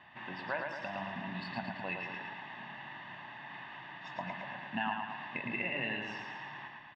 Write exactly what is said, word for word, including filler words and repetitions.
If it's redstone, you just kind of place it. Just like that. Now, it is